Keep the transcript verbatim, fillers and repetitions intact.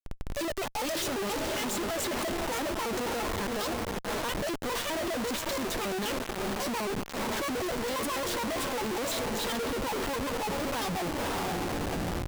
আশেপাশে খুব কম পর্যটক থাকে আর এই প্রসারিত বৃষ্টির ঝর্ণা এবং সমুদ্রে রয়েছে সবুজ পরিবেশ শান্তিতে উপভোগ করতে পারবেন।